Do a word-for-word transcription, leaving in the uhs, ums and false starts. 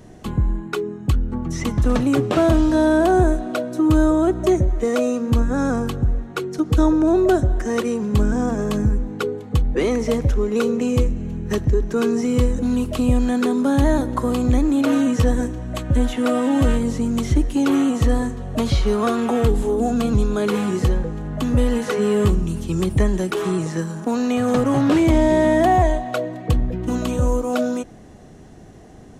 Situlipanga tuwe wote daima, tukamwomba Karima penzi atulindie, atutunzie. Nikiona namba yako inaniliza, najua uwezi nisikiliza. Meshi wangu nguvu umenimaliza, mbele sioni kimetandakiza. Unihurumie